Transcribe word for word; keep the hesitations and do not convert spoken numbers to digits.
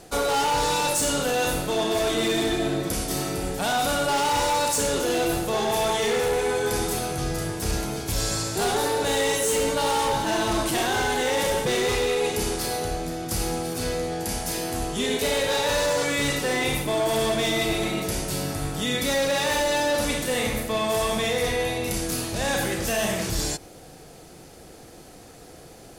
You gave everything for me. You gave everything for me. Everything.